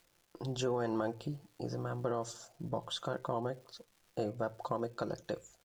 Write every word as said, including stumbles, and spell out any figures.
Joe and Monkey is a member of Boxcar Comics, a webcomic collective.